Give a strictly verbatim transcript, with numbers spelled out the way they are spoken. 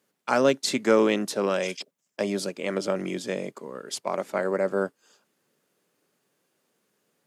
I like to go into like, I use like Amazon Music or Spotify or whatever.